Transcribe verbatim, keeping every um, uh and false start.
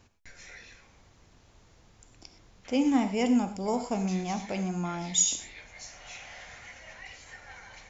ты наверно плохо меня понимаешь